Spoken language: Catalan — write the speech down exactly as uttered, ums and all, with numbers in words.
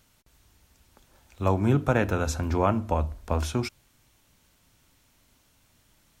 La humil pereta de Sant Joan pot, pels seus